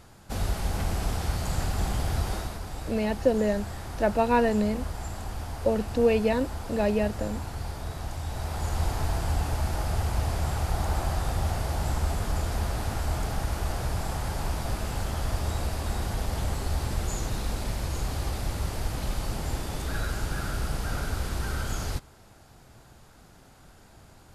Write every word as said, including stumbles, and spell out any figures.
Meatzeldean, Trapagarenen, Ortuellan, Gallartan.